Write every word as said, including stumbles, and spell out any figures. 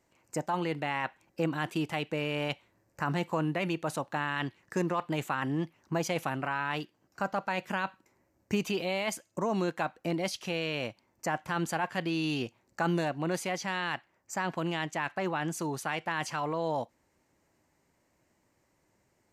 จะต้องเรียนแบบ เอ็ม อาร์ ที ไทเปทำให้คนได้มีประสบการณ์ขึ้นรถในฝันไม่ใช่ฝันร้ายข้อต่อไปครับ พี ที เอส ร่วมมือกับ เอ็น เอช เค จัดทำสารคดีกำเนิดมนุษยชาติสร้างผลงานจากไต้หวันสู่สายตาชาวโลก